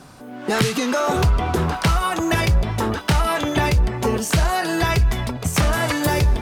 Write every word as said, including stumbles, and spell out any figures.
Now we can go all night, all night, to the sunlight, sunlight.